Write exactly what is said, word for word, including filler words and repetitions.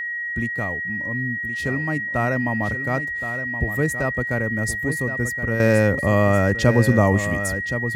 plicau. Cel mai tare m-a marcat povestea pe care mi-a spus-o despre uh, ce a văzut la Auschwitz.